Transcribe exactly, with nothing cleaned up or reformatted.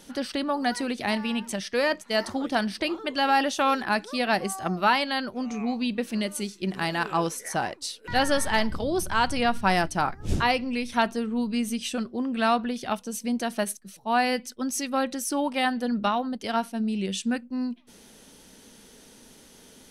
Die Stimmung natürlich ein wenig zerstört. Der Truthahn stinkt mittlerweile schon, Akira ist am Weinen und Ruby befindet sich in einer Auszeit. Das ist ein großartiger Feiertag. Eigentlich hatte Ruby sich schon unglaublich auf das Winterfest gefreut und sie wollte so gern den Baum mit ihrer Familie schmücken.